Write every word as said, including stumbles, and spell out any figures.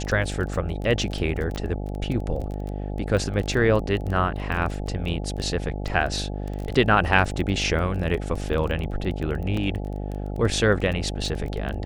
transferred from the educator to the pupil because the material did not have to meet specific tests. It did not have to be shown that it fulfilled any particular need or served any specific end.